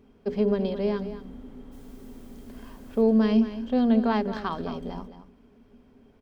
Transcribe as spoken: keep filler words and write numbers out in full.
เพียงวันนี้หรือยังรู้ไหมเรื่องนั้นกลายเป็นข่าวใหญ่ไปแล้ว